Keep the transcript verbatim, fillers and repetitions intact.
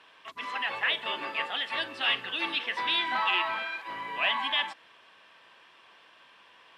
Ich bin von der Zeitung. Hier soll es irgend so ein grünliches Wesen geben. Wollen Sie dazu?